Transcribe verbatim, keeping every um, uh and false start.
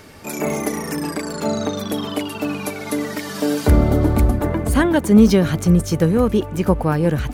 さんがつにじゅうはちにち土曜日、時刻は夜はち